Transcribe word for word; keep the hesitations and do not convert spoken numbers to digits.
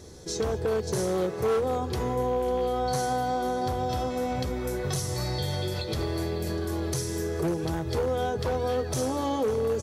cho cơ chờ của mùa kuma tua tua